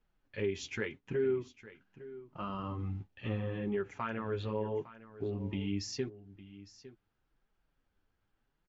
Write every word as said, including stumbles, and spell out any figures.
A straight through, straight through, um, and your final result will be simple.